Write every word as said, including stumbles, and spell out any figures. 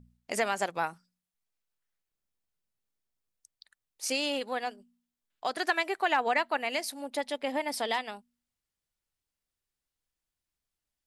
Ese es más zarpado. Sí, bueno, otro también que colabora con él es un muchacho que es venezolano.